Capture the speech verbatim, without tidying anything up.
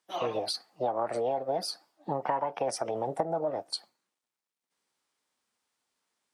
fulles, llavors i herbes, encara que s'alimenten de bolets.